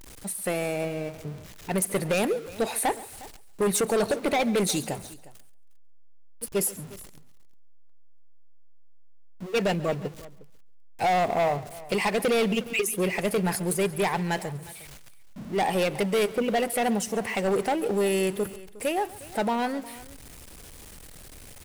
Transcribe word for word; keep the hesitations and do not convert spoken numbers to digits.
في امستردام تحفه، والشوكولاتات بتاعت بلجيكا اسم جبن برضه. اه اه الحاجات اللي هي البيكريز والحاجات المخبوزات دي عامه. لا هي بجد كل بلد فعلا مشهوره بحاجه، وايطاليا وتركيا طبعا